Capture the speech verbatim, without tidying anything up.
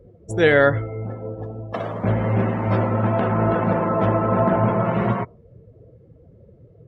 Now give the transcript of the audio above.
It's there.